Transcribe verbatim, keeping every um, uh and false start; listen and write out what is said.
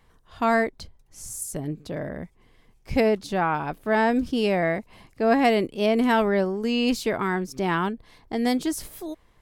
heart center. Good job. From here, go ahead and inhale, release your arms down, and then just fl-